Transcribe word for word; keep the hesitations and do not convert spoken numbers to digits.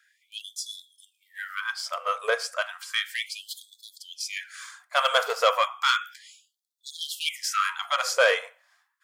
U S on that list. I didn't see three teams coming after us, so kind of messed myself up. But Frankenstein, I've got to say,